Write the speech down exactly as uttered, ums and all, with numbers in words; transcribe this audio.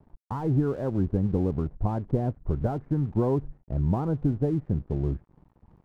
I Hear Everything delivers podcast production, growth, and monetization solutions.